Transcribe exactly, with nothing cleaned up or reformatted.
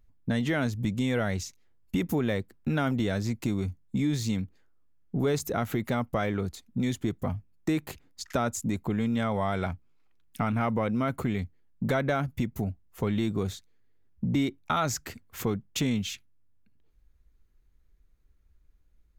Nigerians begin rise. People like Nnamdi Azikiwe use him, West African Pilot newspaper, take start the colonial wahala. And Herbert Macaulay gather people for Lagos. They ask for change.